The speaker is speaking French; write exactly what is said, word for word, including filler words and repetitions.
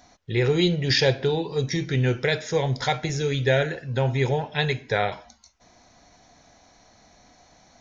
Les ruines du château occupent une plate-forme trapézoïdale d'environ un hectare.